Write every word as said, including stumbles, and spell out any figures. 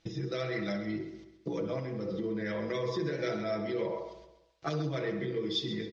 စစ်သားတွေလာပြီးဟိုအနောက်နေမှာကြုံနေအောင်တော့စစ်တပ်ကလာပြီးတော့အသုဘတွေပြလို့ရှိရင်